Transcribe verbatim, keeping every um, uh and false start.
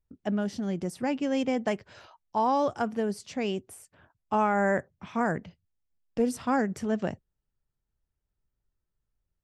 emotionally dysregulated. Like all of those traits are hard. They're just hard to live with.